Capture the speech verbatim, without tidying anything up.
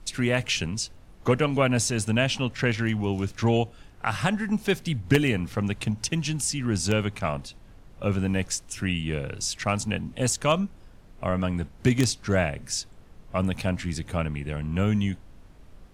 reactions, Godongwana says the National Treasury will withdraw one hundred fifty billion dollars from the contingency reserve account over the next three years. Transnet and Eskom are among the biggest drags on the country's economy. There are no new